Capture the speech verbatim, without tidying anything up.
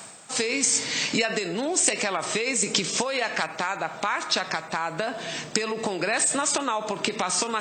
fez e a denúncia que ela fez e que foi acatada, a parte acatada pelo Congresso Nacional, porque passou na